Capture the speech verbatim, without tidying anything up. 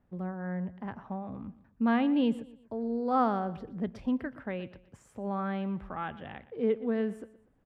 learn at home. My niece loved the Tinker Crate slime project. It was